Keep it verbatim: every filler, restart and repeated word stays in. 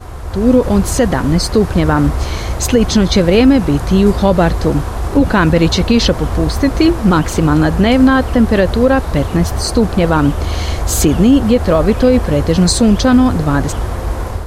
Temperaturu od sedamnaest stupnjeva. Slično će vrijeme biti i u Hobartu. U Kamberi će kiša popustiti, maksimalna dnevna temperatura petnaest stupnjeva. Sidney vjetrovito i pretežno sunčano dvadeset.